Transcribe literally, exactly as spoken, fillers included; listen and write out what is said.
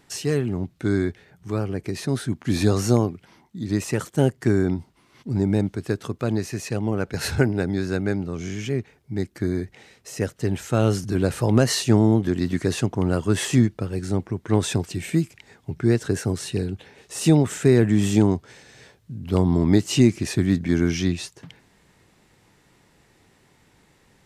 On peut voir la question sous plusieurs angles. Il est certain que on n'est même peut-être pas nécessairement la personne la mieux à même d'en juger, mais que certaines phases de la formation, de l'éducation qu'on a reçue, par exemple au plan scientifique, ont pu être essentielles. Si on fait allusion dans mon métier, qui est celui de biologiste,